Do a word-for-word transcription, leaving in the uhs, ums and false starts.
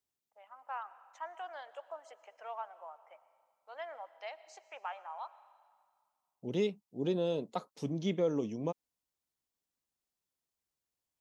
네, 항상 찬조는 조금씩 이렇게 들어가는 것 같아. 너네는 어때? 회식비 많이 나와? 우리? 우리는 딱 분기별로 육만